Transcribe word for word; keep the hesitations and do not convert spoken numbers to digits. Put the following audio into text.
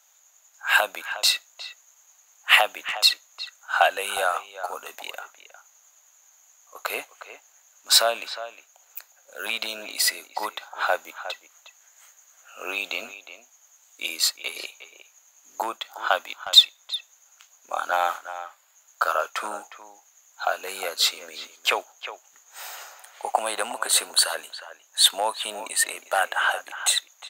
habit habit halayya ko dabi'a. Okay, misali, reading is a good habit. Reading is a good habit. Ma'ana karatu halayya ce mai kyau. Ko kuma idan muka ce misali, smoking is a bad habit.